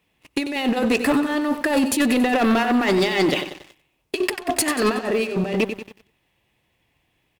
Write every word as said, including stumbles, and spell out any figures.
Imedo dhi kamano ka itiyo gi ndara mar manyanja. Ikawo tan mar ariyo badi